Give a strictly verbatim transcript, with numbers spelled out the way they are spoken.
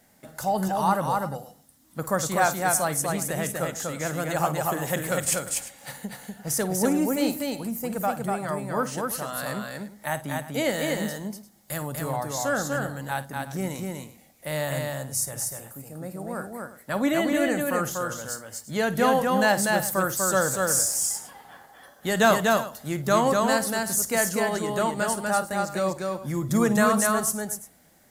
called an audible. audible. But of course, you have, it's like, he's the head coach, so you got to run the audible through the head coach. I said, well, what do you think? What do you think about doing our worship time at the end, and we'll do our sermon at the beginning? And I said, I said, we can make it work. Now, we didn't do it in first service. You don't mess with first service. You don't. You don't. You don't, you don't mess, mess with the schedule. schedule. You don't you mess don't with how things go. go. You do, do announcements. announcements.